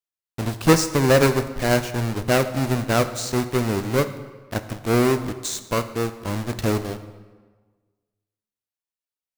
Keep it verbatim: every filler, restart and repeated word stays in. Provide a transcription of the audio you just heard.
And he kissed the letter with passion, without even vouchsafing a look at the gold which sparkled on the table.